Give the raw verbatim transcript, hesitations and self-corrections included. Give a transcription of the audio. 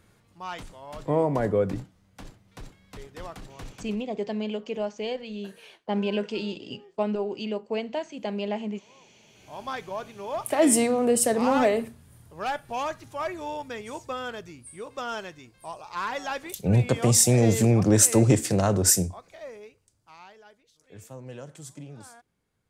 My God. Oh my God. Sí, mira, yo también lo quiero hacer y también lo que y, y quando e lo cuentas e também a gente. Oh my God, de novo. Tadinho, vamos deixar ele morrer. Report for you, man. You banned. You banned. I live stream. Nunca pensei em ouvir um inglês tão refinado assim. Ok. I live stream. Ele fala melhor que os gringos.